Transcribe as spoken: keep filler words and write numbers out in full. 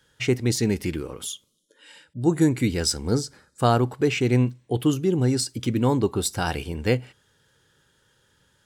etmesini diliyoruz. Bugünkü yazımız Faruk Beşer'in otuz bir Mayıs iki bin on dokuz tarihinde